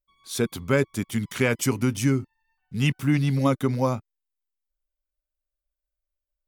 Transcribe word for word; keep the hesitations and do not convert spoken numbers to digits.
Cette bête est une créature de Dieu, ni plus ni moins que moi.